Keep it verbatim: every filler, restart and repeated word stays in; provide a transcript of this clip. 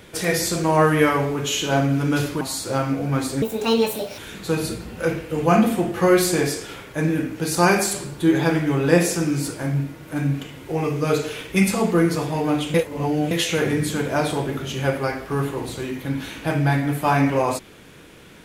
Test scenario, which um, the myth was um, almost instantaneously. So it's a, a wonderful process, and besides do, having your lessons and and all of those, Intel brings a whole bunch more extra into it as well, because you have like peripherals, so you can have magnifying glass.